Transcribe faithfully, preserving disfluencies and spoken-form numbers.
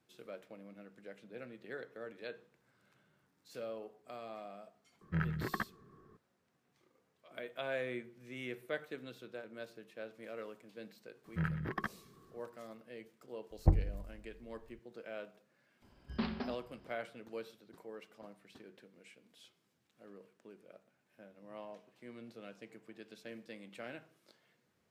about twenty-one hundred projections. They don't need to hear it. They're already dead. So uh, it's I, I the effectiveness of that message has me utterly convinced that we can work on a global scale and get more people to add eloquent, passionate voices to the chorus calling for C O two emissions. I really believe that. And we're all humans, and I think if we did the same thing in China,